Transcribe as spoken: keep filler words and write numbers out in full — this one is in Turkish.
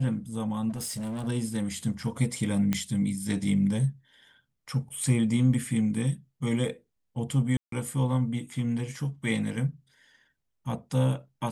Hem zamanında sinemada izlemiştim. Çok etkilenmiştim izlediğimde. Çok sevdiğim bir filmdi. Böyle otobiyografi olan bir filmleri çok beğenirim. Hatta